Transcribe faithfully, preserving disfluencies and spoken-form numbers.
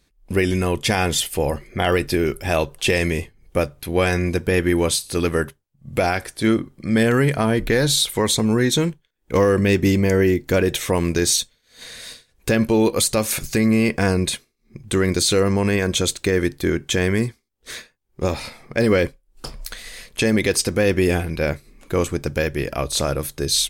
really no chance for Mary to help Jamie. But when the baby was delivered back to Mary, I guess, for some reason, or maybe Mary got it from this temple stuff thingy and during the ceremony and just gave it to Jamie. Well, anyway, Jamie gets the baby and uh, goes with the baby outside of this